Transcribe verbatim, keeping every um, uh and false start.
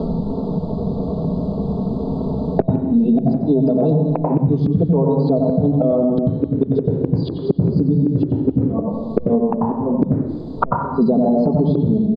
से जाता है सब कुछ